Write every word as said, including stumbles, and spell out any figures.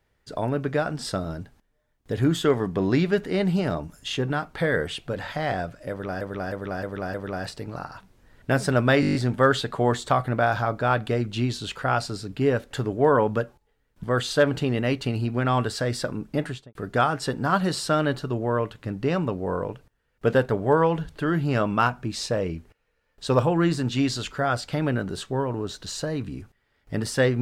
His only begotten Son, that whosoever believeth in him should not perish, but have everlasting life. That's an amazing verse, of course, talking about how God gave Jesus Christ as a gift to the world. But verse seventeen and eighteen, he went on to say something interesting. For God sent not his Son into the world to condemn the world, but that the world through him might be saved. So the whole reason Jesus Christ came into this world was to save you, and to save